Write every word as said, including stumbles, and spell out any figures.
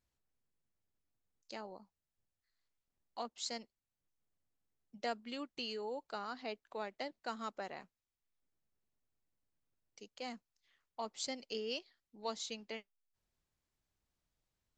क्या हुआ? Option, W T O का हेडक्वार्टर कहाँ पर है? ठीक है। Option A, Washington.